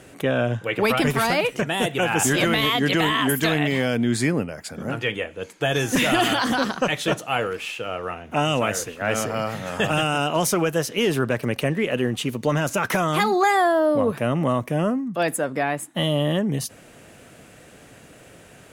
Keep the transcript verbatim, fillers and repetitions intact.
Uh, Wake and Wake Fright? Get mad, you bastard. You're doing, you're doing, you're doing the uh, New Zealand accent, right? I'm doing, yeah. That, that is, uh, actually, it's Irish, uh, Ryan. Oh, Irish. I see, I see. Uh, uh, uh, also with us is Rebecca McKendry, editor-in-chief of Blumhouse dot com. Hello! Welcome, welcome. What's up, guys? And Miss